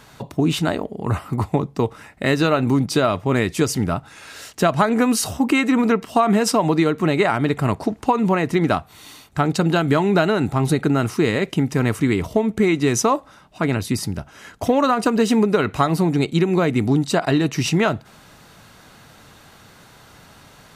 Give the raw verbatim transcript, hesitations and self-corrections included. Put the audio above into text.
보이시나요? 라고 또 애절한 문자 보내주셨습니다. 자, 방금 소개해드린 분들 포함해서 모두 열 분에게 아메리카노 쿠폰 보내드립니다. 당첨자 명단은 방송이 끝난 후에 김태현의 프리웨이 홈페이지에서 확인할 수 있습니다. 콩으로 당첨되신 분들 방송 중에 이름과 아이디 문자 알려주시면